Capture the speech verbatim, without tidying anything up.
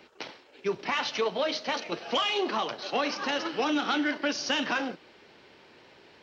You passed your voice test with flying colors. Voice test one hundred percent. Con